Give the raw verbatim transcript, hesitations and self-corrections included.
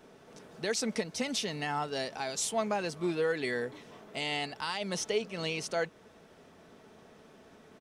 There's some contention now that I swung by this booth earlier, and I mistakenly started